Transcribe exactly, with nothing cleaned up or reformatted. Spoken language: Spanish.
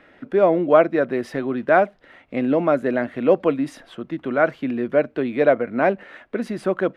Golpeó a un guardia de seguridad en Lomas del Angelópolis. Su titular, Gilberto Higuera Bernal, precisó que